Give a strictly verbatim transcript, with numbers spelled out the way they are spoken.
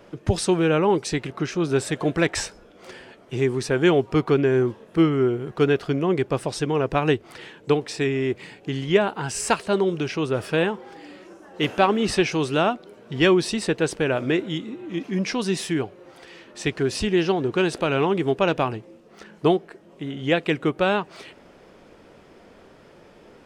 Pour sauver la langue, c'est quelque chose d'assez complexe. Et vous savez, on peut connaître, peut connaître une langue et pas forcément la parler. Donc c'est, il y a un certain nombre de choses à faire. Et parmi ces choses-là, il y a aussi cet aspect-là. Mais il, une chose est sûre, c'est que si les gens ne connaissent pas la langue, ils ne vont pas la parler. Donc il y a quelque part